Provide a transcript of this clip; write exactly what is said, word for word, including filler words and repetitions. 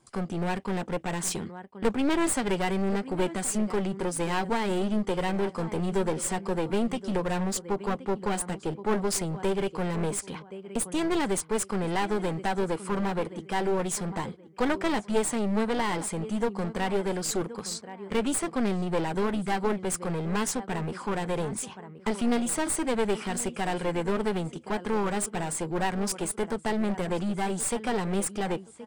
Continuar con la preparación. Lo primero es agregar en una cubeta cinco litros de agua e ir integrando el contenido del saco de veinte kilogramos poco a poco hasta que el polvo se integre con la mezcla. Extiéndela después con el lado dentado de forma vertical u horizontal. Coloca la pieza y muévela al sentido contrario de los surcos. Revisa con el nivelador y da golpes con el mazo para mejor adherencia. Al finalizar se debe dejar secar alrededor de veinticuatro horas para asegurarnos que esté totalmente adherida y seca la mezcla de